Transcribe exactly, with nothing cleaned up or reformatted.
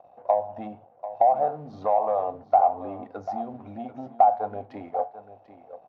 of the Hohenzollern family assumed legal paternity of